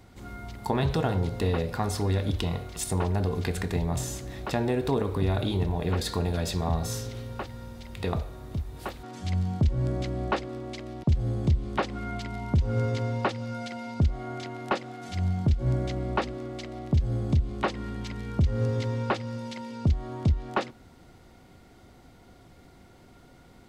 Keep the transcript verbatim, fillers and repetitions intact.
コメント欄にて感想や意見、質問などを受け付けています。チャンネル登録やいいねもよろしくお願いします。では。